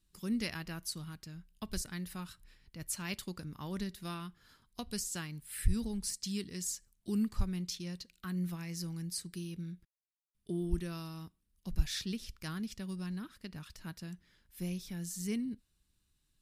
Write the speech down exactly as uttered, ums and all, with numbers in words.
Gründe er dazu hatte, ob es einfach der Zeitdruck im Audit war, ob es sein Führungsstil ist, unkommentiert Anweisungen zu geben oder ob er schlicht gar nicht darüber nachgedacht hatte, welcher Sinn